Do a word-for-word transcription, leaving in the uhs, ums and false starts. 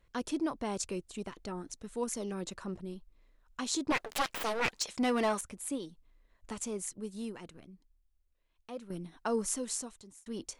I could not bear to go through that dance before so large a company. I should not object so much if no one else could see. That is, with you, Edwin. Edwin, oh, so soft and sweet,